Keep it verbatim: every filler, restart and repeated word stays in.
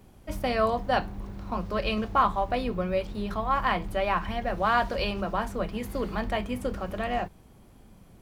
เซลฟ์แบบของตัวเองหรือเปล่าเขาไปอยู่บนเวทีเขาก็อาจจะอยากให้แบบว่าตัวเองแบบว่าสวยที่สุดมั่นใจที่สุดเขาจะได้แบบ